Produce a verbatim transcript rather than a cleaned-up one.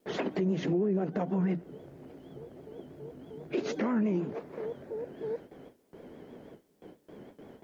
Something is moving on top of it. It's turning.